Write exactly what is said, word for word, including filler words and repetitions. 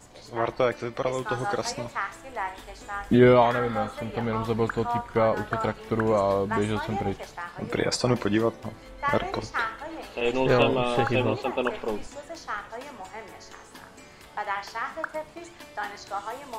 Marta, jak to vypadalo u toho Krasna? Já nevím, já jsem tam jenom zabil toho týpka u toho traktoru a běžel jsem pryč. Dobrý, já stanu podívat na airport. Jednou jsem, jednou jsem ten offroad.